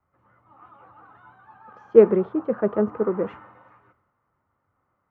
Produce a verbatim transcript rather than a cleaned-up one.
Все грехи — Тихоокеанский рубеж.